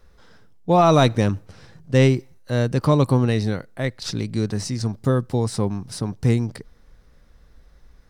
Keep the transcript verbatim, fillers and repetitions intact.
Well, I like them. They uh, the color combination are actually good. I see some purple, some some pink,